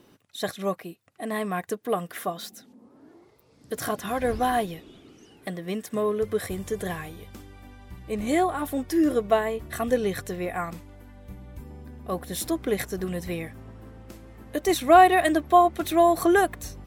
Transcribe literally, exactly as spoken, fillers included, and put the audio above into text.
zegt Rocky en hij maakt de plank vast. Het gaat harder waaien en de windmolen begint te draaien. In heel Avonturenbaai gaan de lichten weer aan. Ook de stoplichten doen het weer. Het is Ryder en de Paw Patrol gelukt!